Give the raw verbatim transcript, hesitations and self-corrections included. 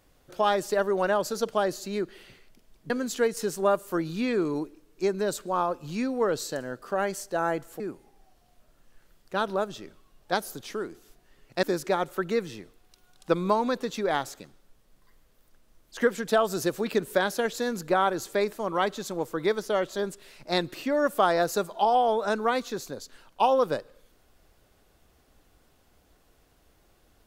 applies to everyone else. This applies to you. Demonstrates his love for you in this: while you were a sinner, Christ died for you. God loves you. That's the truth. And this, God forgives you the moment that you ask him. Scripture tells us if we confess our sins, God is faithful and righteous and will forgive us our sins and purify us of all unrighteousness. All of it.